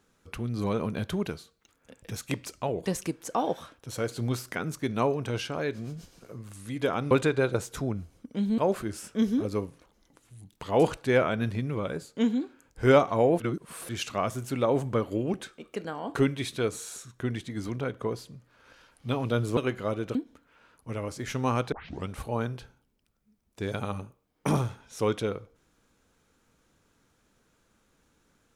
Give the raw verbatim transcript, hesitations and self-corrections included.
tun soll und er tut es. Das gibt's auch. Das gibt's auch. Das heißt, du musst ganz genau unterscheiden, wie der andere, sollte der das tun, mhm. drauf ist. Mhm. Also braucht der einen Hinweis? Mhm. Hör auf, auf die Straße zu laufen bei Rot. Genau. Könnte ich das, könnte ich die Gesundheit kosten? Na, und dann wäre gerade drin. Mhm. Oder was ich schon mal hatte, ein Freund, der sollte